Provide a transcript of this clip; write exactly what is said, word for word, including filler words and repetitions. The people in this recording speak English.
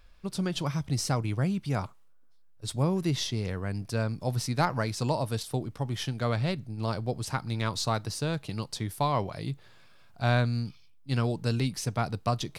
Not to mention what happened in Saudi Arabia as well this year. And um, obviously that race, a lot of us thought we probably shouldn't go ahead, and like what was happening outside the circuit, not too far away. Um, you know, the leaks about the budget